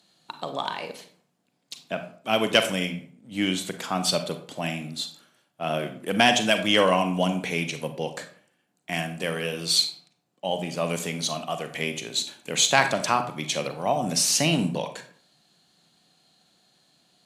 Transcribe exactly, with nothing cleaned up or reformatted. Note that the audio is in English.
alive. Yeah, I would definitely use the concept of planes. Uh, imagine that we are on one page of a book and there is all these other things on other pages. They're stacked on top of each other. We're all in the same book.